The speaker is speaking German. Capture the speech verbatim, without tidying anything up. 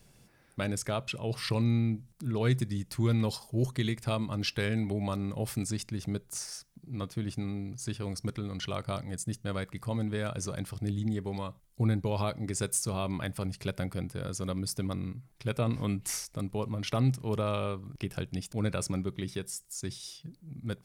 Ich meine, es gab auch schon Leute, die Touren noch hochgelegt haben an Stellen, wo man offensichtlich mit natürlichen Sicherungsmitteln und Schlaghaken jetzt nicht mehr weit gekommen wäre. Also einfach eine Linie, wo man ohne einen Bohrhaken gesetzt zu haben, einfach nicht klettern könnte. Also da müsste man klettern und dann bohrt man Stand oder geht halt nicht, ohne dass man wirklich jetzt sich mit